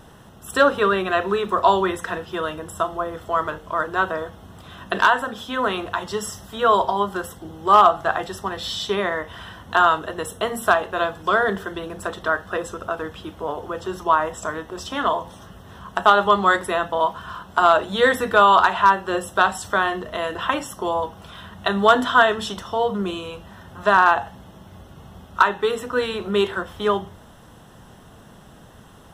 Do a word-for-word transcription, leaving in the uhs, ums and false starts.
still healing, and I believe we're always kind of healing in some way, form, or another. And as I'm healing, I just feel all of this love that I just want to share, um, and this insight that I've learned from being in such a dark place with other people, which is why I started this channel. I thought of one more example. Uh, years ago, I had this best friend in high school, and one time she told me that I basically made her feel